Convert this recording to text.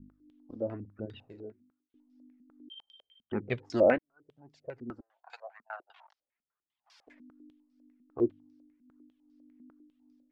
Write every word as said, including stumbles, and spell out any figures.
Oder haben die gleich viele? Ja, gibt's nur eine Möglichkeit oder so? Okay.